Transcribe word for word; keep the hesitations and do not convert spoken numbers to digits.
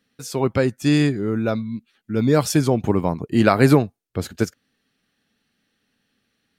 ça aurait pas été euh, la, la meilleure saison pour le vendre. Et il a raison, parce que peut-être